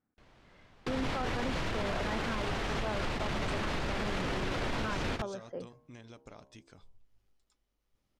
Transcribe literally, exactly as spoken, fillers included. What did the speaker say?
In Corporate Right Now Policy. Usato nella pratica.